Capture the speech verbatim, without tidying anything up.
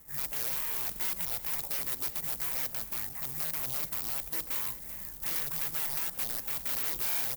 นะคะแต่ว่าถ้าสถานการณ์โควิดหรือสถานการณ์อะไรต่างๆทำให้เราไม่สามารถที่จะพยุงพนักงานมากกว่านี้ต่อไปได้อีกแล้ว